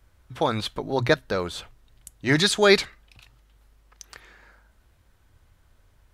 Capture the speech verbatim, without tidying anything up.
ones, but we'll get those. You just wait.